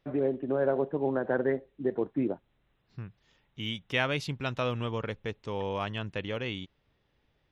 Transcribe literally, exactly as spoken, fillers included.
el día veintinueve de agosto con una tarde deportiva. ¿Y qué habéis implantado nuevo respecto a años anteriores? Y